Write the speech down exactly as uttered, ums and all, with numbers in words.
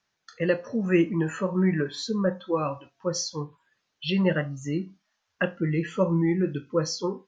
Elle a prouvé une formule sommatoire de Poisson généralisée appelée formule de Poisson